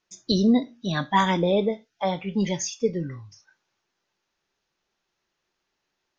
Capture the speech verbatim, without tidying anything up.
Inn est un parallèle à l'université de Londres.